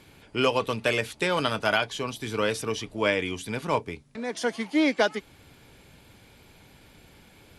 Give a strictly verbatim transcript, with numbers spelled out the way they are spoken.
λόγω των τελευταίων αναταράξεων στις ροές ρωσικού αερίου στην Ευρώπη. Είναι εξοχική η κατοικία.